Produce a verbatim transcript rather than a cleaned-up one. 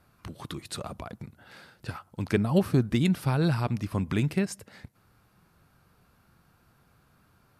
Buch durchzuarbeiten. Tja, und genau für den Fall haben die von Blinkist